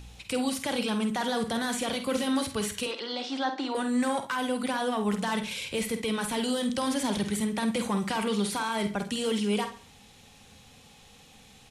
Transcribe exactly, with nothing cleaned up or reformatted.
que busca reglamentar la eutanasia. Recordemos pues que el legislativo no ha logrado abordar este tema. Saludo entonces al representante Juan Carlos Lozada del Partido Liberal.